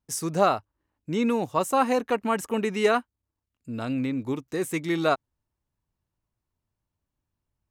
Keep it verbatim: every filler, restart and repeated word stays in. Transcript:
ಸುಧಾ, ನೀನು ಹೊಸ ಹೇರ್ಕಟ್ ಮಾಡಿಸ್ಕೊಂಡಿದೀಯ! ನಂಗ್ ನಿನ್ ಗುರ್ತೇ ಸಿಗ್ಲಿಲ್ಲ!